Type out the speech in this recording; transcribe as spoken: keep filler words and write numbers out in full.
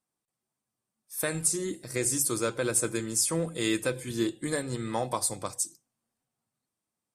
Fenty résiste aux appels à sa démission et est appuyé unanimement par son parti.